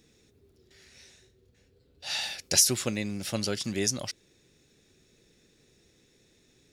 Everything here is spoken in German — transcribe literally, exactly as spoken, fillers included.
Dass du von den von solchen Wesen auch